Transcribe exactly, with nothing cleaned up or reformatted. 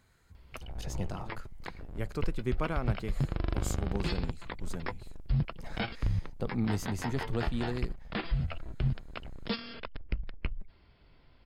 Přesně tak. Jak to teď vypadá na těch osvobozených územích? To, myslím, že v tuhle chvíli